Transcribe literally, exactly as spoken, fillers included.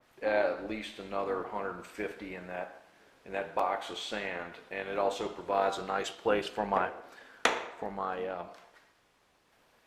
at least another one hundred fifty in that in that box of sand, and it also provides a nice place for my for my uh,